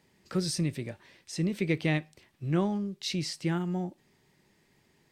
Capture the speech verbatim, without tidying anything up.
Cosa significa? Significa che non ci stiamo